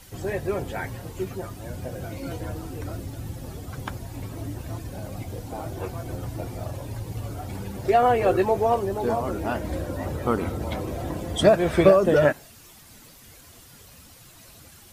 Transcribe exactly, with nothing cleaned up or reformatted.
So they're doing Jack. Ja, ja, det må gå an, det må gå an. Du har det her. Hør du? Så vi fyller etter her.